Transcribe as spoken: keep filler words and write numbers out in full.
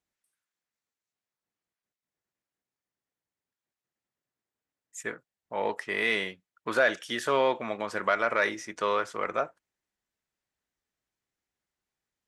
Sí, ok. O sea, él quiso como conservar la raíz y todo eso, ¿verdad?